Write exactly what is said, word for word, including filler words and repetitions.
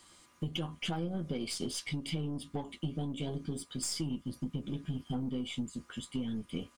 The doctrinal basis contains what evangelicals perceive as the biblical foundations of Christianity.